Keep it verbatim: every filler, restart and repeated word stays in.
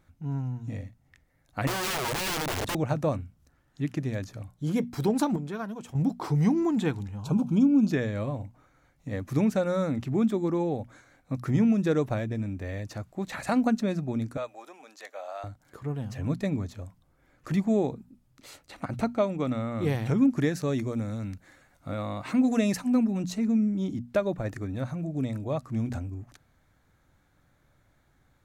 음. 예. 아니면 원하는 하던 이렇게 돼야죠. 이게 부동산 문제가 아니고 전부 금융 문제군요. 전부 금융 문제예요. 예, 부동산은 기본적으로 금융 문제로 봐야 되는데 자꾸 자산 관점에서 보니까 모든 문제가 그러네요. 잘못된 거죠. 그리고 참 안타까운 거는 예. 결국은 그래서 이거는 어, 한국은행이 상당 부분 책임이 있다고 봐야 되거든요. 한국은행과 금융당국.